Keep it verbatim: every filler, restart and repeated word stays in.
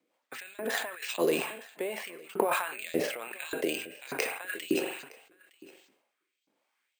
Fe'n newydd holi, beth yw'r gwahaniaeth rhwng ydy ac ydy?